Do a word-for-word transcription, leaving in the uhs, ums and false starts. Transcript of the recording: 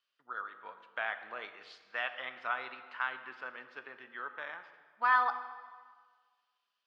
Library books back late. Is that anxiety tied to some incident in your past? Well,